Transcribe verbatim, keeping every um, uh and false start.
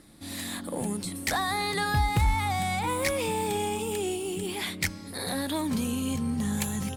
Won't you find a way? I don't need another